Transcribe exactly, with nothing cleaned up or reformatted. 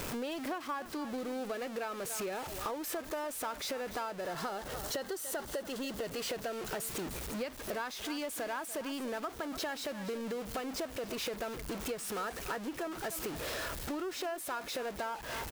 मेघहातुबुरु वनग्रामस्य औसत साक्षरतादरः चतुस्सप्ततिः प्रतिशतम् अस्ति, यत् राष्ट्रिय सरासरी नवपञ्चाशत् बिन्दु पञ्च प्रतिशतम् इत्यस्मात् अधिकम् अस्ति। पुरुष साक्षरता